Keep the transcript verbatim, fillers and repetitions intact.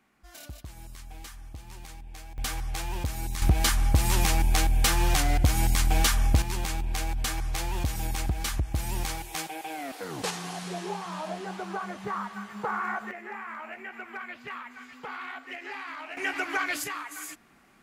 Another rocket shot.